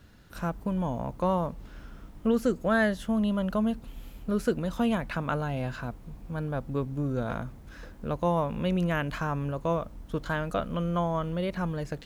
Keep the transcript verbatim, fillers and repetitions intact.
ครับคุณหมอก็รู้สึกว่าช่วงนี้มันก็ไม่รู้สึกไม่ค่อยอยากทำอะไรอะครับมันแบบเบื่อๆแล้วก็ไม่มีงานทำแล้วก็สุดท้ายมันก็นอนๆไม่ได้ทำอะไรสัก